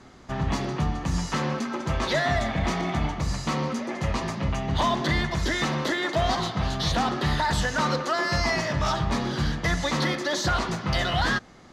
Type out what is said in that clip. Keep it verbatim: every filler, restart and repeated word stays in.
Another blame. If we keep this up, it'll